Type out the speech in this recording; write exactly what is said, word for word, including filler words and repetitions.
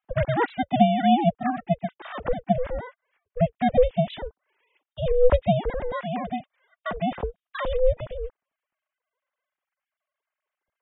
പ്രകാശത്തിലേറെ പ്രവർത്തിച്ച സ്ഥാപനത്തിന് വിട്ടതിനു ശേഷം എന്ത് ചെയ്യണമെന്നറിയാതെ അദ്ദേഹം അലഞ്ഞു തിരിഞ്ഞു.